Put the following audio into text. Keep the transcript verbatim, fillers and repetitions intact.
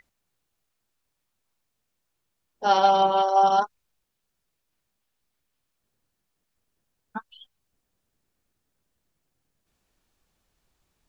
अ,